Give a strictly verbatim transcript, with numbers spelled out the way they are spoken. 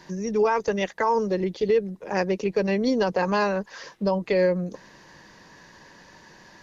doivent tenir compte de l'équilibre avec l'économie, notamment. Donc, euh,